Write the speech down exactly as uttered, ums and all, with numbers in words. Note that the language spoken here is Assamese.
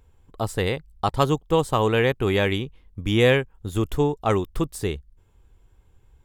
আছে আঠাযুক্ত চাউলেৰে তৈয়াৰী বিয়েৰ, জুথো আৰু থুট্চে।